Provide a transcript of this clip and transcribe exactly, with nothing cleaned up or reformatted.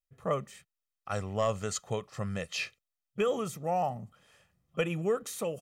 approach. I love this quote from Mitch. Bill is wrong, but he works so